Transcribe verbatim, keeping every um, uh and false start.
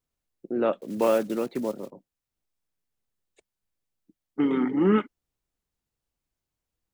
لا بقى دلوقتي بره. مهم.